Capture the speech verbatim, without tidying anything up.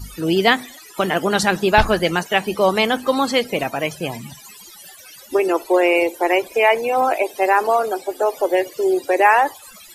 fluida, con algunos altibajos de más tráfico o menos. ¿Cómo se espera para este año? Bueno, pues para este año esperamos nosotros poder superar